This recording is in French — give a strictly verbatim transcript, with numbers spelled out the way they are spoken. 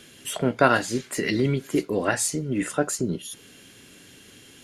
Puceron parasite limité aux racines du Fraxinus.